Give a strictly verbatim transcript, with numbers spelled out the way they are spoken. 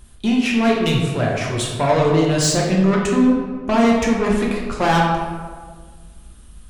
Each lightning flash was followed in a second or two by a terrific clap.